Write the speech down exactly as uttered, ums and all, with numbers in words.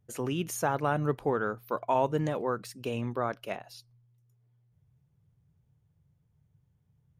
as lead sideline reporter for all the network's game broadcasts.